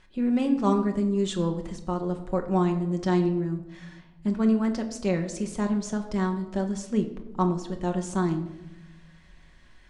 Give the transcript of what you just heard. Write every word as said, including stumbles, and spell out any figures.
He remained longer than usual with his bottle of port wine in the dining room, and when he went upstairs he sat himself down and fell asleep almost without a sign.